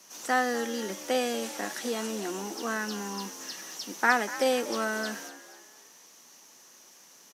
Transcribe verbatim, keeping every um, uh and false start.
giờ li là tê cả khi mình nhớ qua mà ba là tê qua